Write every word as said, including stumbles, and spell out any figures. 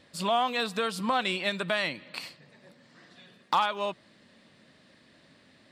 As long as there's money in the bank, I will